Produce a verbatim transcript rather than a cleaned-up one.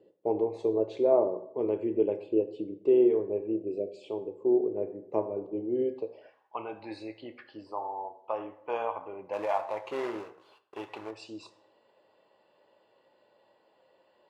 Pendant ce match-là, on a vu de la créativité, on a vu des actions de fou, on a vu pas mal de buts. On a deux équipes qui n'ont pas eu peur de- d'aller attaquer et que même si